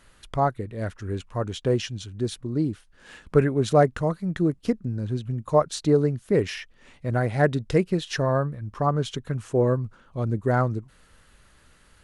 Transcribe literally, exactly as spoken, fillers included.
his pocket after his protestations of disbelief, but it was like talking to a kitten that has been caught stealing fish, and I had to take his charm and promise to conform on the ground that